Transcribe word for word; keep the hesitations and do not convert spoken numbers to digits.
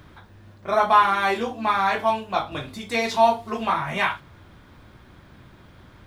ระบายลูกไม้พองแบบเหมือนที่เจ้ชอบลูกไม้อ่ะ